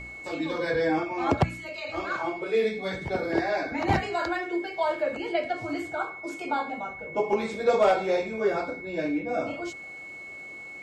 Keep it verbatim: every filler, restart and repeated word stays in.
तभी तो कह रहे हैं हम हाँ, तो इसलिए कह रहे हैं हम हम्बली रिक्वेस्ट कर रहे हैं। मैंने अभी वन वन टू पे कॉल कर दिया, लेट द पुलिस का, उसके बाद मैं बात करूँ। तो पुलिस भी तो बाहर ही आएगी, वो यहाँ तक नहीं आएगी ना।